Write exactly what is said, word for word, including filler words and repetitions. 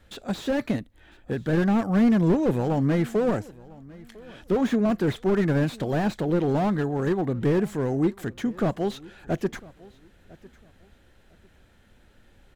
A second, it better not rain in Louisville on May fourth. Those who want their sporting events to last a little longer were able to bid for a week for two couples at the